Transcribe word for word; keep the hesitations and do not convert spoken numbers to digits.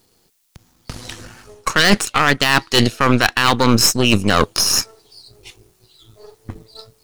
Credits are adapted from the album's sleeve notes.